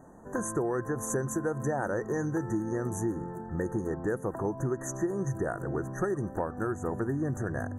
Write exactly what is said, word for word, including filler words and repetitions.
the storage of sensitive data in the D M Z, making it difficult to exchange data with trading partners over the internet.